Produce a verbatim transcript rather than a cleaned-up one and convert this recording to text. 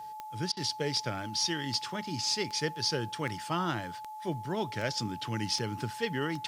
This is Spacetime, Series twenty-six, Episode twenty-five, for broadcast on the twenty-seventh of February,